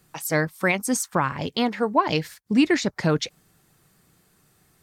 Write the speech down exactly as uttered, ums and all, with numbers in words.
Professor Frances Frei and her wife, leadership coach